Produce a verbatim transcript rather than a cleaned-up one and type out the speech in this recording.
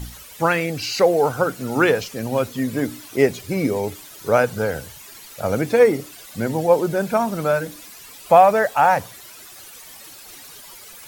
sprained, sore, hurting wrist in what you do. It's healed right there. Now, let me tell you, remember what we've been talking about it. Father, I,